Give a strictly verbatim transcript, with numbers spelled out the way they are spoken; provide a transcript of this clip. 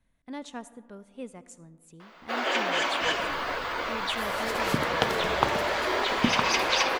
and I trust that both His Excellency and Her Excellency will observe her.